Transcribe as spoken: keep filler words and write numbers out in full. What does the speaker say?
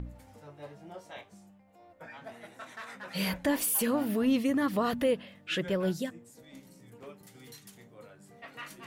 «Это все вы виноваты!» — шипела я.